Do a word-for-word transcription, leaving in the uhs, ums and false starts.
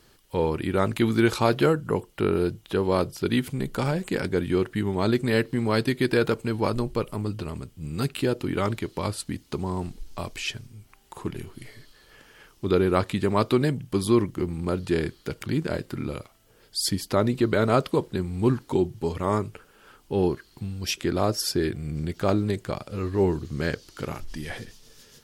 और ईरान के वज़ीर ख़ारजा डॉक्टर जवाद ज़रीफ ने कहा है कि अगर यूरोपीय ममालिक ने एटमी मुआहदे के तहत अपने वादों पर अमल दरामद न किया तो ईरान के पास भी तमाम ऑप्शन खुले हुए हैं। उधर इराकी जमातों ने बुजुर्ग मर्जे तकलीद आयतुल्लाह सिस्तानी के बयानात को अपने मुल्क को बहरान और मुश्किलात से निकालने का रोड मैप करार दिया है।